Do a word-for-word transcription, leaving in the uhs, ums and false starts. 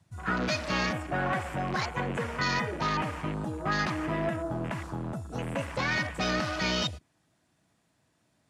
On the dance floor, so welcome to my life. If you wanna move, this is time to make.